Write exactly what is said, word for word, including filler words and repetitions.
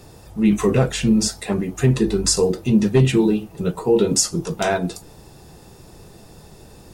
Reproductions can be printed and sold individually in accordance with the band.